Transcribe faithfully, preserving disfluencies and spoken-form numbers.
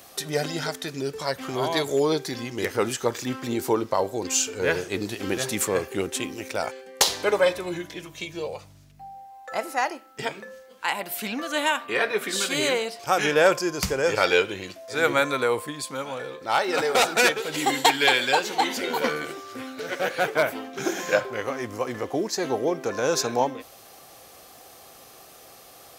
Vi har lige haft et nedbræk på noget, det råder det lige med. Jeg kan jo lige så godt lige blive få lidt baggrunds, ja. øh, inden, mens ja. de får gjort tingene klar. Ved du hvad, det var hyggeligt, du kiggede over. Er vi færdige? Ja. Ej, har du filmet det her? Ja, det er filmet Shit. det hele. Har vi lavet det, det skal laves? Vi har lavet det hele. Så er manden, der laver fis med mig, eller? Nej, jeg laver sådan set, fordi vi ville uh, lade så mye ting. Ja. I var gode til at gå rundt og lade som om...